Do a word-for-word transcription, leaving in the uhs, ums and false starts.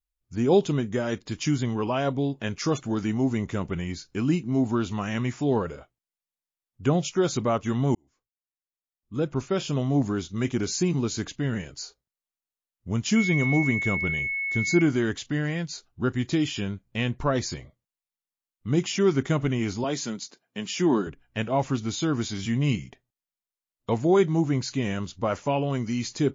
The ultimate guide to choosing reliable and trustworthy moving companies, Elite Movers Miami, Florida. Don't stress about your move. Let professional movers make it a seamless experience. When choosing a moving company, consider their experience, reputation, and pricing. Make sure the company is licensed, insured, and offers the services you need. Avoid moving scams by following these tips.